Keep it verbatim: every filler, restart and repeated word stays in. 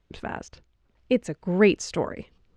fast. It's a great story.